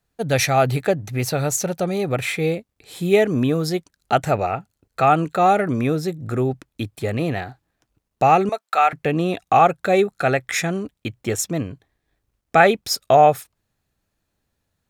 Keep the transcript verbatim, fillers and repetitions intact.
दशाधिकद्विसहस्रतमे वर्षे here music अथवा Concord music group इत्यनेन पाल्मक्कार्ट्नी आर्कैव् कलेक्शन् इत्यस्मिन् पैप्स् आफ्